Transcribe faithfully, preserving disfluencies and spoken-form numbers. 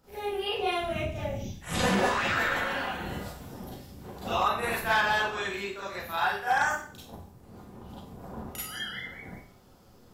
¿Dónde estará el huevito que falta?